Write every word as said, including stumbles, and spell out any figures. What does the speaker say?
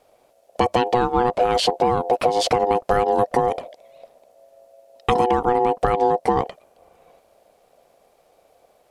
that they don't want to pass it down because it's going to make Biden look good. And they don't want to make Biden look good.